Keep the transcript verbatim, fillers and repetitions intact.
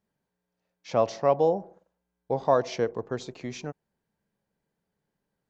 Shall trouble or hardship or persecution